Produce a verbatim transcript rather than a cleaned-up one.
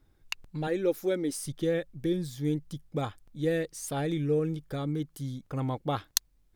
mai lɔfuɛ mɛ sikɛ ben zuen tikpa yɛ sahɛli lɔl nika meti klamakpa.